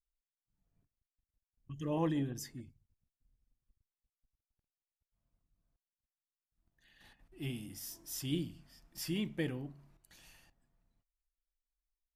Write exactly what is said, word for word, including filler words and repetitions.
Otro Oliver, sí. Eh, sí, sí, pero